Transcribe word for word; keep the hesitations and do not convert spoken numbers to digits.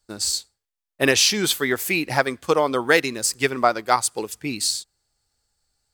righteousness, and as shoes for your feet, having put on the readiness given by the gospel of peace.